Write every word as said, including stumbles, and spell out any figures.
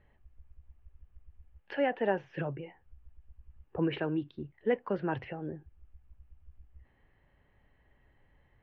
Co ja teraz zrobię? Pomyślał Miki, lekko zmartwiony.